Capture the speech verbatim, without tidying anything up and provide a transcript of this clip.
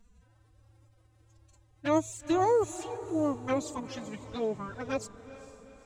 Now, there are a few more mouse functions we can go over, and that's